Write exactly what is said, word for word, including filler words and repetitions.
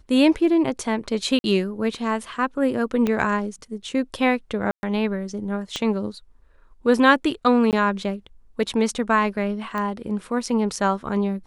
The impudent attempt to cheat you, which has happily opened your eyes to the true character of our neighbors at North Shingles, was not the only object which Mister Bygrave had in forcing himself on your